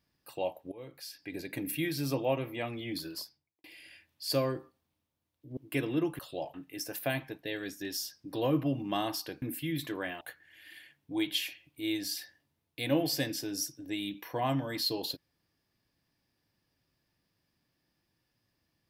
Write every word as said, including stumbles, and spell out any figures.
clock works because it confuses a lot of young users. So get a little clock is the fact that there is this global master confused around, which is in all senses the primary source of